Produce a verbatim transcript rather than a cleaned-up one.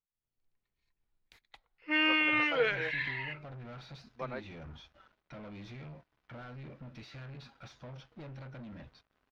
Constituïda per diverses divisions: televisió, ràdio, noticiaris, esports i entreteniments.